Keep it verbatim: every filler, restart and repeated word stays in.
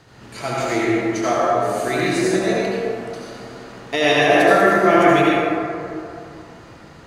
country truck freeze, I think. And I tried for country